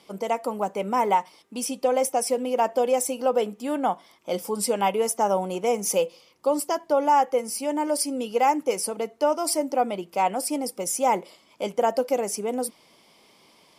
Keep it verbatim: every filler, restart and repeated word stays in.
frontera con Guatemala, visitó la estación migratoria Siglo veintiuno. El funcionario estadounidense constató la atención a los inmigrantes, sobre todo centroamericanos, y en especial el trato que reciben los